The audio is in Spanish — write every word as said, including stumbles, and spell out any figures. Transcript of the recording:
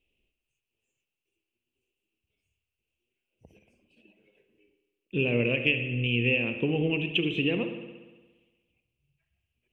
La verdad que ni idea. ¿Cómo, cómo has dicho que se llama?